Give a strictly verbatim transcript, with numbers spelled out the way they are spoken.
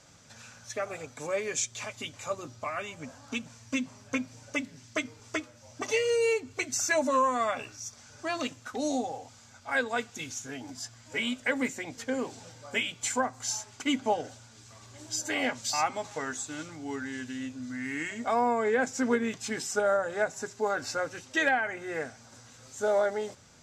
It's got like a grayish khaki colored body with big, big, big, big, big, big, big, big silver eyes. Really cool. I like these things. They eat everything too. They eat trucks, people, stamps. I'm a person. Would it eat me? Oh, yes, it would eat you, sir. Yes, it would. So just get out of here. So, I mean...